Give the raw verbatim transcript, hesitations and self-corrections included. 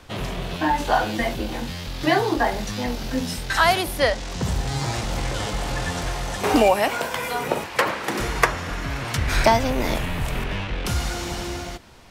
말도 안 돼, 그냥. 미안한 거 아니야, 그냥. 아이리스. 뭐해? 짜증나요.